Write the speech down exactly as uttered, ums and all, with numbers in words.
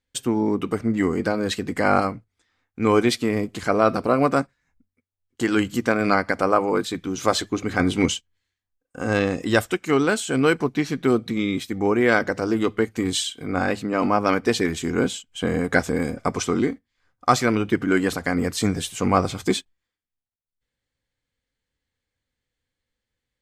του, του παιχνιδιού. Ήταν σχετικά νωρίς και, και χαλάρα τα πράγματα και η λογική ήταν να καταλάβω έτσι τους βασικούς μηχανισμούς. Ε, γι' αυτό κιόλας, ενώ υποτίθεται ότι στην πορεία καταλήγει ο παίκτης να έχει μια ομάδα με τέσσερις ήρωες σε κάθε αποστολή, άσχετα με το τι επιλογές θα κάνει για τη σύνθεση της ομάδας αυτής,